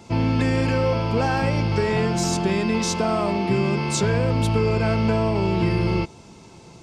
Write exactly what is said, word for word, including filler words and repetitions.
Ended up like this, finished on good terms, but I know you